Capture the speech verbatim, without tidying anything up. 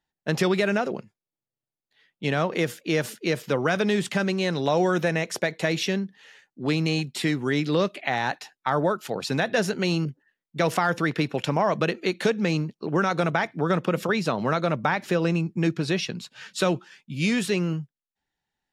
until we get another one. You know, if if if the revenue's coming in lower than expectation, we need to relook at our workforce. And that doesn't mean go fire three people tomorrow, but it, it could mean we're not going to back, we're going to put a freeze on. We're not going to backfill any new positions. So using